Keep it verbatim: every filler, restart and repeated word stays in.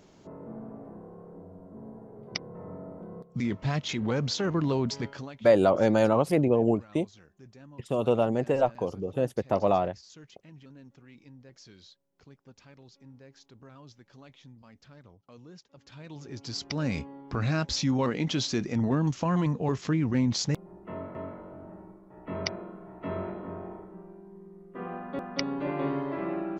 The Apache web server loads the collection. Bella, eh, ma è una cosa che dicono molti e sono totalmente d'accordo, è spettacolare. Click the titles index to browse the collection by title. A list of titles is displayed. Perhaps you are interested in worm farming or free-range snake.